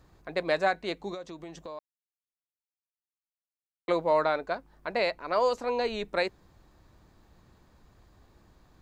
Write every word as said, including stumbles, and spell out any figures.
అంటే మెజారిటీ ఎక్కువగా చూపించుకోవాలి పోవడానిక అంటే అనవసరంగా ఈ ప్రై